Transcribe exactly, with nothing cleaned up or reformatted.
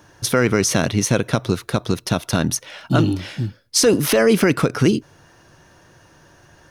It's very, very sad. He's had a couple of couple of tough times. Um, mm-hmm. So very, very quickly,